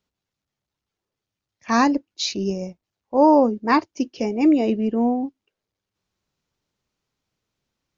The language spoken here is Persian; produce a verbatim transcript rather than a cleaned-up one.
قلب چیه؟ هوی مرد تیکه نمیای بیرون؟